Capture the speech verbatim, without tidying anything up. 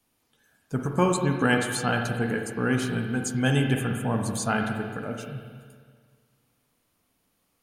The proposed new branch of scientific exploration admits many different forms of scientific production.